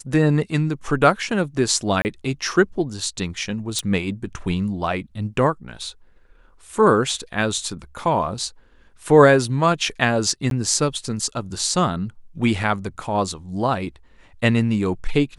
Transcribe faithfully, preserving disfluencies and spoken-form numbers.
Then, in the production of this light, a triple distinction was made between light and darkness. First, as to the cause, for as much as in the substance of the sun we have the cause of light, and in the opaque